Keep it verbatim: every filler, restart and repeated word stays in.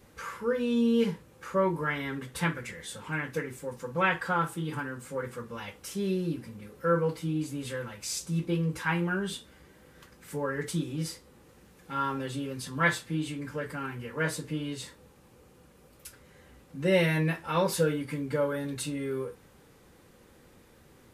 pre-programmed temperatures. So one thirty-four for black coffee, one forty for black tea. You can do herbal teas. These are like steeping timers for your teas. Um, there's even some recipes you can click on and get recipes. Then also you can go into